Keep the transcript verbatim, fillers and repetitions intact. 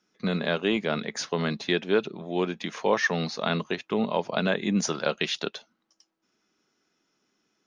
Erregern experimentiert wird, wurde die Forschungseinrichtung auf einer Insel errichtet.